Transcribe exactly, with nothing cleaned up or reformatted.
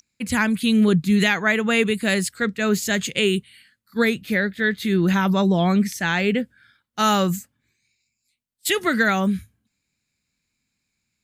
Time King would do that right away because Crypto is such a great character to have alongside of Supergirl.